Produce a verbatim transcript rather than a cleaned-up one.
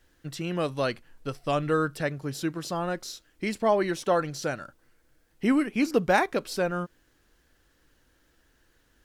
team of like the Thunder, technically Supersonics, he's probably your starting center. He would he's the backup center